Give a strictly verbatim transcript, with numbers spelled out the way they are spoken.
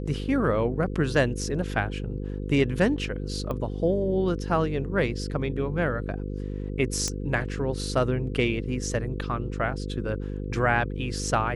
The hero represents, in a fashion, the adventures of the whole Italian race coming to America. Its natural southern gaiety set in contrast to the drab east side